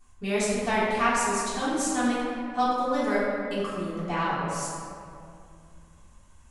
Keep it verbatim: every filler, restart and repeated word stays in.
Myristic capsules tone the stomach, help the liver, and clean the bowels.